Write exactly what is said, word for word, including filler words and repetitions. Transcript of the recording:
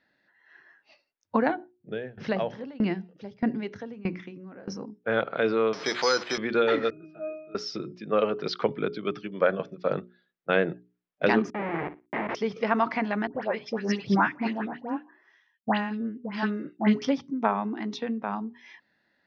Oder? Nee, Vielleicht auch. Drillinge. Vielleicht könnten wir Drillinge kriegen oder so. Ja, also bevor jetzt hier wieder das heißt, dass die Neurites komplett übertrieben Weihnachten feiern. Nein. Also Ganz schlicht. Wir haben auch kein Lametta, weil ich persönlich mag kein Lametta. Ähm, wir haben einen schlichten Baum, einen schönen Baum.